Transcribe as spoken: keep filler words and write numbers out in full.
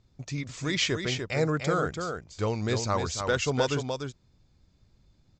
Free shipping and returns. Don't miss our special Mother's